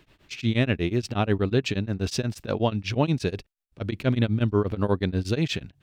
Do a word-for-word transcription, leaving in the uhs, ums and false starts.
Christianity is not a religion in the sense that one joins it by becoming a member of an organization.